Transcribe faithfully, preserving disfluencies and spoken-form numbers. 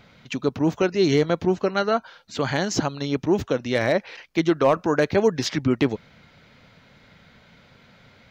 चूंकि प्रूफ कर दिया, ये हमें प्रूफ करना था, सो हेंस हमने ये प्रूफ कर दिया है कि जो डॉट प्रोडक्ट है वो डिस्ट्रीब्यूटिव हो।